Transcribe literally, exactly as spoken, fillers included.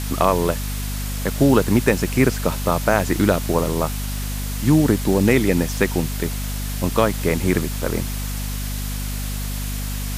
alle ja kuulet, miten se kirskahtaa pääsi yläpuolella, juuri tuo neljännes sekunti on kaikkein hirvittävin.